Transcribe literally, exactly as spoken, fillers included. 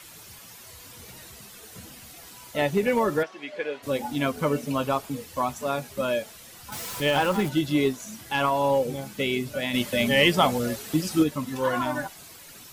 Yeah, if he'd been more aggressive, he could have, like, you know, covered some ledge options with Frost Slash, but yeah. I don't think G G is at all yeah. phased by anything. Yeah, he's not worried. He's just really comfortable right now.